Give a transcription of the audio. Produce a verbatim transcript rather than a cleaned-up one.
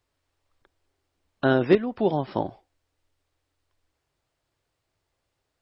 Un vélo pour enfants.